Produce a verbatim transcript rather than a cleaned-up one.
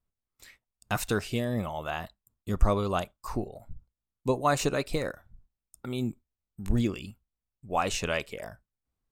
After hearing all that, you're probably like, cool, but why should I care? I mean, really, why should I care?